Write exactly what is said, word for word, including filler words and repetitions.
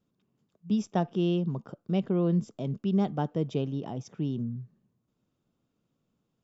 bistake macarons and peanut butter jelly ice cream